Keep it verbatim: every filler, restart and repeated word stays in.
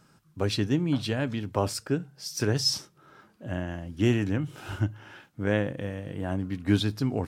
baş edemeyeceği bir baskı, stres, e, gerilim ve e, yani bir gözetim ortamı